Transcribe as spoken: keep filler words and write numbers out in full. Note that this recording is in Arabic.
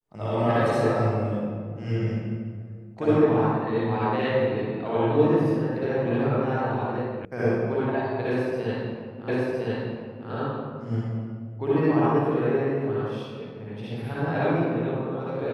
أنا أول مرة أسمع أساسا. عنه. امم. كل طيب. المعد... المعادلات اللي او المودلز هنا كده كلها مبنيه على معادلات حلو. كلها بيرست بيرست تمام. امم. كل المعادلات القليله دي انت مش مش هتفهمها قوي من غير ما تاخدها في